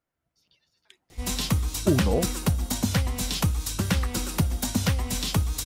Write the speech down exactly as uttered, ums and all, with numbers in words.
uno